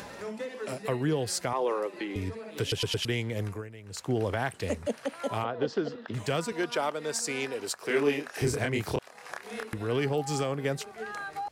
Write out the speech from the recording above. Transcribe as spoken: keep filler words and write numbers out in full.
a, a real scholar of the the shitting and grinning school of acting. Uh, this is he does a good job in this scene. It is clearly his Emmy club. He really holds his own against